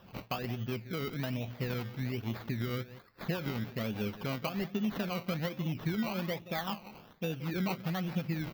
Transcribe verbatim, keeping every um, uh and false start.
Beide gibt äh, immer noch äh, die richtige Vorgehensweise. Ja, damit bin ich dann auch beim heutigen Thema und auch da, äh, wie immer kann man sich natürlich